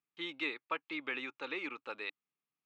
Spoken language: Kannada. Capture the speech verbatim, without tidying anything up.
ಹೀಗೆ ಪಟ್ಟಿ ಬೆಳೆಯುತ್ತಲೇ ಇರುತ್ತದೆ.